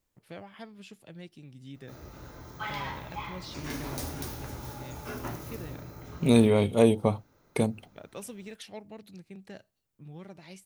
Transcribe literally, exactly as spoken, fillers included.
فحابب اشوف اماكن جديده، آه، اتمشى هنا هناك كده يعني. ايوه ايوه ايوه فاهم. كمل. انت اصلا بيجيلك شعور برضو انك انت مجرد عايز